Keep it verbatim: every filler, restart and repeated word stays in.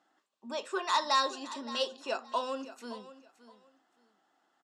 Which one allows you to make your own food?